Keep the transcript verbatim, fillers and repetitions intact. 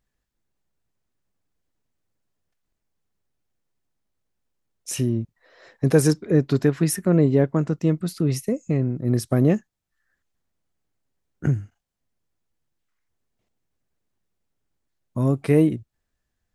Sí. Entonces, eh, ¿tú te fuiste con ella? ¿Cuánto tiempo estuviste en, en España? Ok,